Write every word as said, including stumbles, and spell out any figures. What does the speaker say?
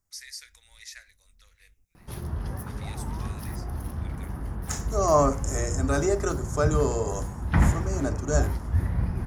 eso y cómo ella le contó, le, le pidió a sus padres. No, eh, en realidad creo que fue algo, fue medio natural.